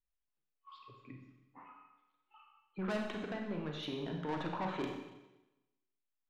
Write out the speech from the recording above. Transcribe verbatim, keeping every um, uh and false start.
Yes, please. He went to the vending machine and bought a coffee.